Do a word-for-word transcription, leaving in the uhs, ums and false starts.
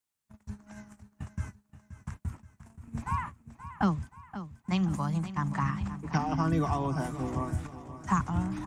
哦哦，你唔過添，尷尬。你睇下翻呢個勾，睇下佢嗰個。拆啦。